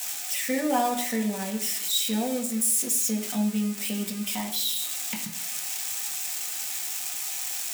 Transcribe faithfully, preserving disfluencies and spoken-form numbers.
Throughout her life, she always insisted on being paid in cash.